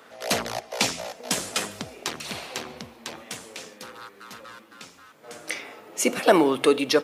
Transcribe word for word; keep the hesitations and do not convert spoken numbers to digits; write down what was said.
Si parla molto di